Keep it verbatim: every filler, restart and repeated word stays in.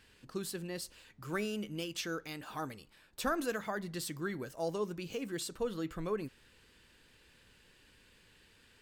inclusiveness, green, nature, and harmony. Terms that are hard to disagree with, although the behavior supposedly promoting